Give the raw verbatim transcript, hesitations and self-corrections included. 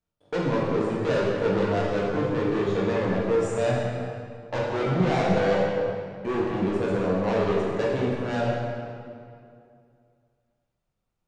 Önmagyarázni kell problémákat kifejtése jönnek össze, akkor hiába jó kívül ezen a nagyrészt tekintve,